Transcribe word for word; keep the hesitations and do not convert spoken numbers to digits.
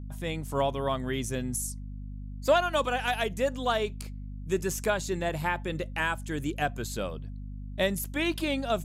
laughing for all the wrong reasons. So I don't know, but I, I did like the discussion that happened after the episode. And speaking of